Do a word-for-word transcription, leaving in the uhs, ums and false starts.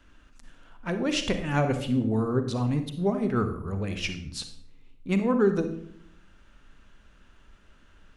I wish to add a few words on its wider relations, in order that